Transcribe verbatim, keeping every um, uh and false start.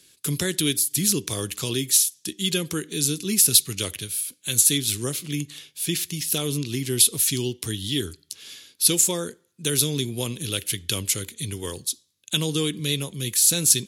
Compared to its diesel-powered colleagues, the e-dumper is at least as productive and saves roughly fifty thousand litres of fuel per year. So far, there's only one electric dump truck in the world, and although it may not make sense in